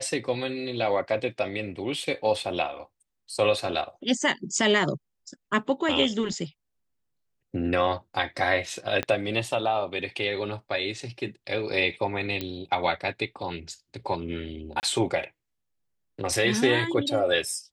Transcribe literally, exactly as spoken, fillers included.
se comen el aguacate también dulce o salado? Solo salado. Es sa- salado. ¿A poco allá Ah, es dulce? no, acá es, ah, también es salado, pero es que hay algunos países que eh, eh, comen el aguacate con, con azúcar. No sé si has Ah, mira. escuchado de eso.